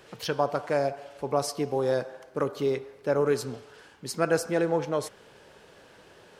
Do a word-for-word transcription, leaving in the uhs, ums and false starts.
a třeba také v oblasti boje proti terorismu. My jsme dnes měli možnost